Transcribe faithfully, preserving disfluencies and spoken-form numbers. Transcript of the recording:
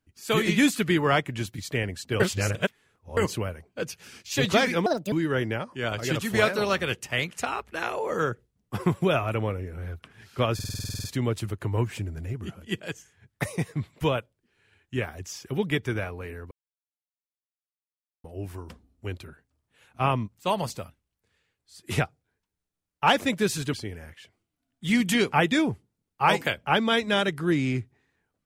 So it, you, it used to be where I could just be standing still instead of oh, sweating. That's, should you be, I'm a Louis right now. Yeah. Should you be out there like in a tank top now, or? Well, I don't want to you know, have, cause too much of a commotion in the neighborhood. Yes. But yeah, it's we'll get to that later. Over winter, um, it's almost done. Yeah, I think this is to see in action. You do. I do. I, okay. I might not agree